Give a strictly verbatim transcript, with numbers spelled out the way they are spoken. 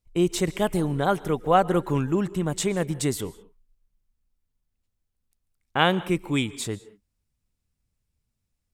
e cercate un altro quadro con l'ultima cena di Gesù. Anche qui c'è